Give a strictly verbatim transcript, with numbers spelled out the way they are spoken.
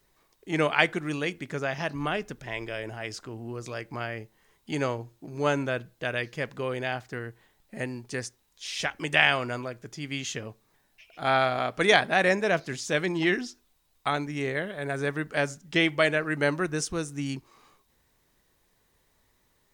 you know, I could relate because I had my Topanga in high school who was like my, you know, one that, that I kept going after and just shot me down on like the T V show. Uh, but yeah, that ended after seven years on the air. And as every, as Gabe might not remember, this was the